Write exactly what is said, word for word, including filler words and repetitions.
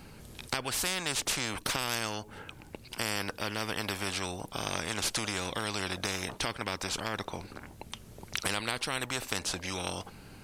I was saying this to Kyle and another individual uh, in the studio earlier today, talking about this article. And I'm not trying to be offensive, you all.